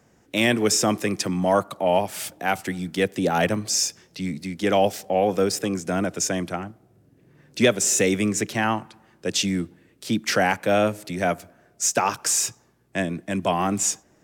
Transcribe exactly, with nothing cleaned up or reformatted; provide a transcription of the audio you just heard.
and with something to mark off after you get the items? Do you, do you get all, all of those things done at the same time? Do you have a savings account that you keep track of? Do you have stocks and, and bonds